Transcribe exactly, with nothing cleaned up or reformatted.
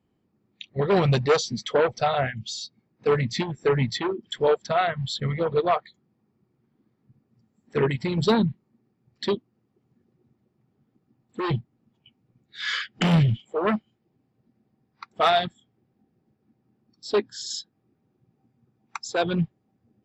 We're going the distance twelve times. thirty-two, thirty-two, twelve times. Here we go. Good luck. thirty teams in. Two. Three. Four. Five. Six. Seven.